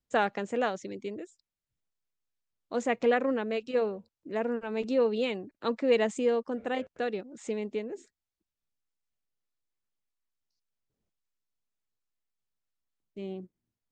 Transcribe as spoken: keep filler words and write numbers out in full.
Estaba cancelado, ¿sí me entiendes? O sea que la runa me guió, la runa me guió bien, aunque hubiera sido contradictorio, ¿sí me entiendes? Sí.